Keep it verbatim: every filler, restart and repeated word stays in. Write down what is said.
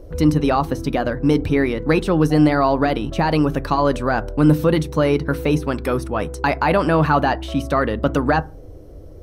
into the office together, mid-period. Rachel was in there already, chatting with a college rep. When the footage played, her face went ghost white. I, I don't know how that she started, but the rep